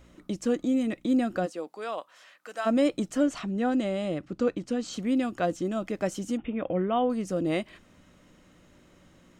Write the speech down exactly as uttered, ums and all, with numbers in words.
이천이 년까지였고요. 그 다음에 이천삼 년에부터 이천십이 년까지는 그러니까 시진핑이 올라오기 전에